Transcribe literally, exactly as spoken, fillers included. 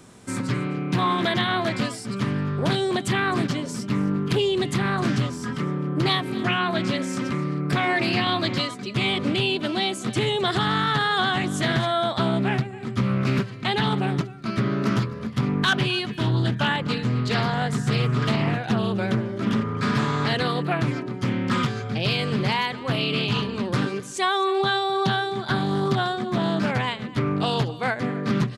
Pulmonologist, rheumatologist, hematologist, nephrologist, cardiologist. You didn't even listen to my heart. So over and over, I'll be a fool if I do. Just sit there over and over in that waiting room. So